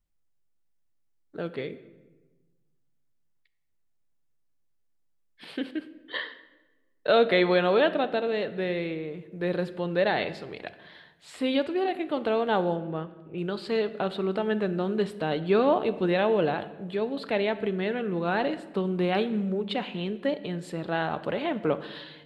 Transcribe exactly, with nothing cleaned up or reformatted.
Ok. Ok, bueno, voy a tratar de, de, de responder a eso. Mira, si yo tuviera que encontrar una bomba y no sé absolutamente en dónde está, yo y pudiera volar, yo buscaría primero en lugares donde hay mucha gente encerrada. Por ejemplo,